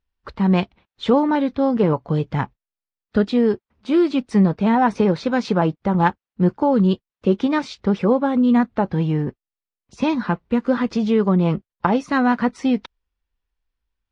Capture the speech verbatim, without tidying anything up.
くため、小丸峠を越えた。途中、柔術の手合わせをしばしば言ったが、向こうに敵なしと評判になったという。せんはっぴゃくはちじゅうごねん、相沢勝之。